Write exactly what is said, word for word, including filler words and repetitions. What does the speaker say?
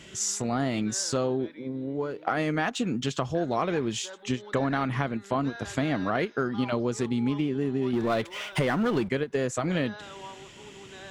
slang. So what I imagine just a whole lot of it was just going out and having fun with the fam, right? Or, you know, was it immediately like, hey, I'm really good at this, I'm gonna